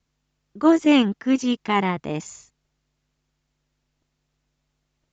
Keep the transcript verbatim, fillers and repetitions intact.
午前くじからです。